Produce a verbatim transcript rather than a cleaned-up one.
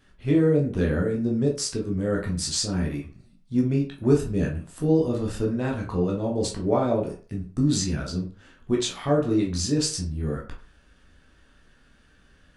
Here and there, in the midst of American society, you meet with men full of a fanatical and almost wild enthusiasm which hardly exists in Europe.